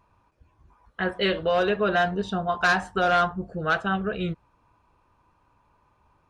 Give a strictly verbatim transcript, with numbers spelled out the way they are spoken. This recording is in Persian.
از اقبال بلند شما قصد دارم حکومتم رو این